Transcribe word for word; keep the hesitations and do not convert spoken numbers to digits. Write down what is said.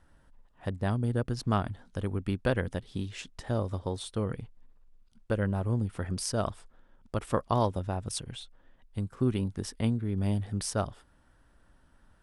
had now made up his mind that it would be better that he should tell the whole story. Better not only for himself, but for all the Vavasors, including this angry man himself.